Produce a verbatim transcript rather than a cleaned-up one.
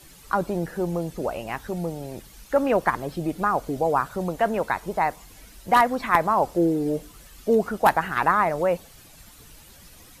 เอาจริงคือมึงสวยอย่างเงี้ยคือมึงก็มีโอกาสในชีวิตมากกว่ากูป่าววะคือมึงก็มีโอกาสที่จะได้ผู้ชายมากกว่ากูกูคือกว่าจะหาได้นะเว้ย